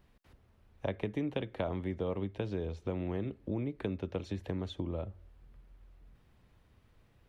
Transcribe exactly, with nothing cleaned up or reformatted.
Aquest intercanvi d'òrbites és, de moment, únic en tot el sistema solar.